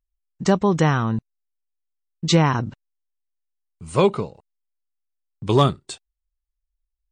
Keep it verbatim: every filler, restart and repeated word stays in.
double down, jab. Vocal, blunt.